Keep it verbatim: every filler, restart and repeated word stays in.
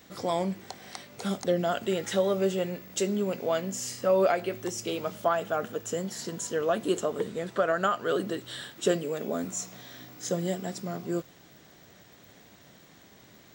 clone. They're not the Intellivision genuine ones, so I give this game a five out of a ten, since they're like the Intellivision games, but are not really the genuine ones. So yeah, that's my review.